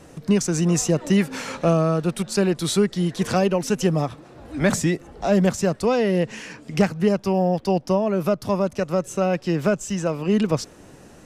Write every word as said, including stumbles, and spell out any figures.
Soutenir ces initiatives euh, de toutes celles et tous ceux qui, qui travaillent dans le septième art. Merci. Ah, et merci à toi et garde bien ton, ton temps le vingt-trois, vingt-quatre, vingt-cinq et vingt-six avril. Parce